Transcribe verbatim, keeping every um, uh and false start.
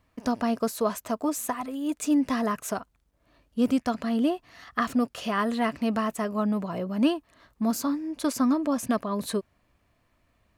तपाईँको स्वास्थ्यको साह्रै चिन्ता लाग्छ। यदि तपाईँले आफ्नो ख्याल राख्ने बाचा गर्नुभयो भने म सञ्चोसँग बस्न पाउँछु।